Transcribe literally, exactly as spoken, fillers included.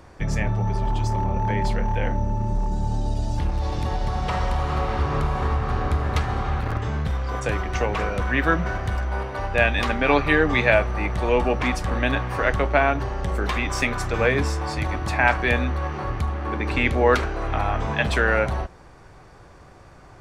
example because there's just a lot of bass right there. So that's how you control the reverb. Then in the middle here we have the global beats per minute for EchoPad for beat syncs delays. So you can tap in with the keyboard, um, enter a